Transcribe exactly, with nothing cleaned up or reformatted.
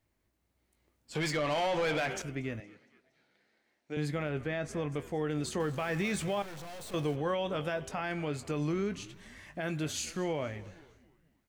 So he's going all the way back to the beginning. Then he's going to advance a little bit forward in the story. By these waters also the world of that time was deluged and destroyed.